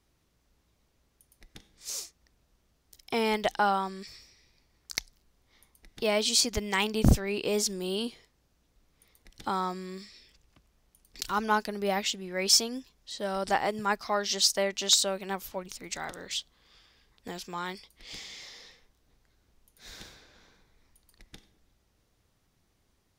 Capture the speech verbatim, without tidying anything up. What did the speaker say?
And um yeah, as you see, the ninety-three is me. Um I'm not going to be actually be racing, so that, and my car's just there just so I can have forty-three drivers. That's mine.